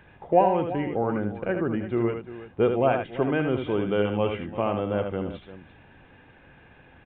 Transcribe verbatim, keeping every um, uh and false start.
quality or an integrity to it that lacks tremendously there unless you find an F M C.